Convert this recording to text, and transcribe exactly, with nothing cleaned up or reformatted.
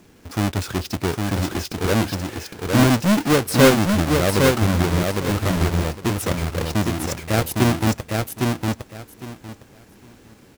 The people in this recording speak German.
das Richtige für sie ist oder nicht. Wenn man die überzeugen kann, aber da können wir, aber dann können wir noch Pizza sprechen, Ärztin und Ärztin und Ärztin und